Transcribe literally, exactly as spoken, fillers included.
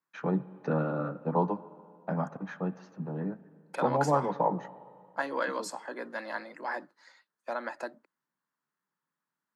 شوية آه، إرادة، هيبقى محتاج شوية استمرارية، كلامك فالموضوع هيبقى صح. صعب شوية. أيوه، أيوه، صح جدًا، يعني الواحد فعلًا محتاج